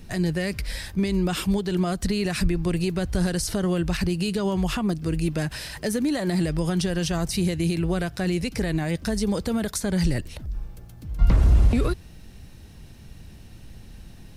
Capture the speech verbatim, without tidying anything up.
انذاك من محمود الماطري لحبيب بورقيبة، طاهر صفر والبحري جيجا ومحمد بورقيبة. الزميلة نهلة بوغنجة رجعت في هذه الورقة لذكرى انعقاد مؤتمر قصر هلال.